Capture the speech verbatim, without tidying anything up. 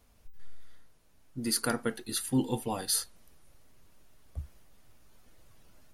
This carpet is full of lice.